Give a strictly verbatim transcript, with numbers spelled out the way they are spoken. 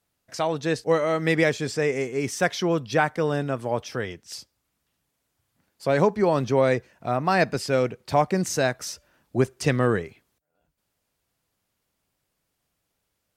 sexologist, or, or maybe I should say a, a sexual Jacqueline of all trades. So I hope you all enjoy uh, my episode, Talking Sex with Timmerie.